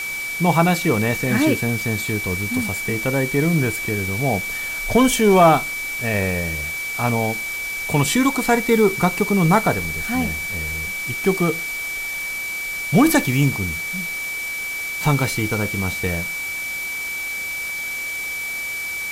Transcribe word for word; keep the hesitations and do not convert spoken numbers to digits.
の話をね、先週、はい、先々週とずっとさせていただいているんですけれども、うん、今週は、えー、あのこの収録されている楽曲の中でもですね、はい、えー、いっきょく森崎ウィンクに参加していただきまして、